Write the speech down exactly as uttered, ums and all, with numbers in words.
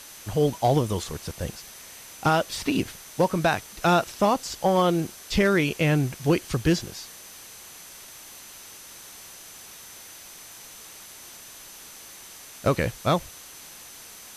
hold all of those sorts of things. Uh, Steve, welcome back. Uh, thoughts on Terry and Voight for Business? Okay, well,